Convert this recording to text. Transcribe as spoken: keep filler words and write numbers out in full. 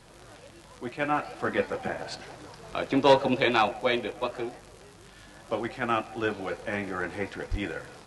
We cannot forget the past. Chúng tôi không thể nào quên được quá khứ. But we cannot live with anger and hatred either.